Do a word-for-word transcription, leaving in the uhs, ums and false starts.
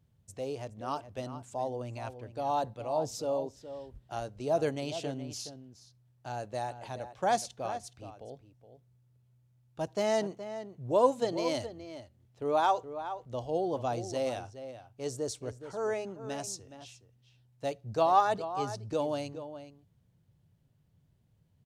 They had not been following after God, but also uh, the other nations uh, that had oppressed God's people. But then woven in throughout the whole of Isaiah is this recurring message that God is going